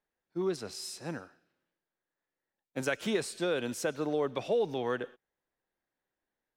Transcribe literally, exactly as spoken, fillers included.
who is a sinner?" And Zacchaeus stood and said to the Lord, "Behold, Lord,